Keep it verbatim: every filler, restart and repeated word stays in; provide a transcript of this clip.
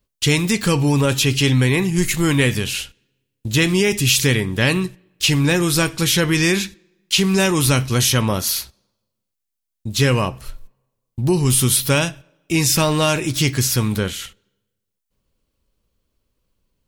Kendi kabuğuna çekilmenin hükmü nedir? Cemiyet işlerinden kimler uzaklaşabilir, kimler uzaklaşamaz? Cevap: bu hususta insanlar iki kısımdır.